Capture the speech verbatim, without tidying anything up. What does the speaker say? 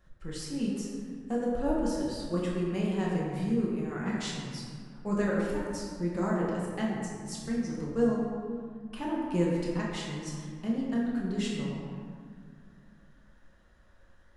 Proceeds, and the purposes which we may have in view in our actions, or their effects regarded as ends and springs of the will, cannot give to actions any unconditional